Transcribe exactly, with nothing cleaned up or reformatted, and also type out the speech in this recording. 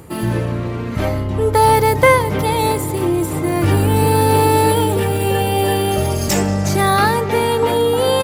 दर्द कैसी सही चांदनी